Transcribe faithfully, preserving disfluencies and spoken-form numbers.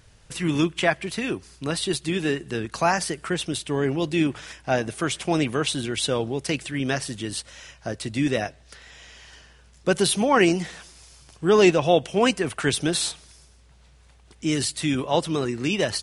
through Luke chapter two. Let's just do the, the classic Christmas story, and we'll do uh, the first twenty verses or so. We'll take three messages uh, to do that. But this morning, really the whole point of Christmas is to ultimately lead us